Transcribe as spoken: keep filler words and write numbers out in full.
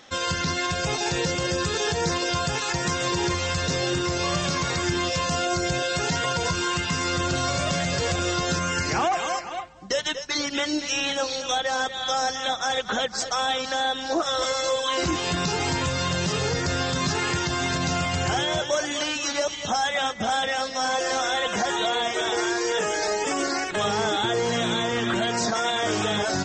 من إلى الغراب قال أركض صاينا مهوي أقول لي فارا فارا قال أركض صاينا قال أركض صاينا